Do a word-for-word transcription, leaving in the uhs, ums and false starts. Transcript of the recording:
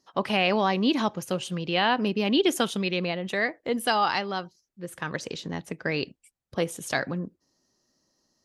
Okay, well, I need help with social media. Maybe I need a social media manager. And so I love this conversation. That's a great place to start when